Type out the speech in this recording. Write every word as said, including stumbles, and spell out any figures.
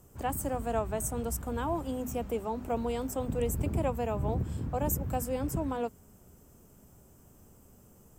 Trasy rowerowe są doskonałą inicjatywą promującą turystykę rowerową oraz ukazującą malowanie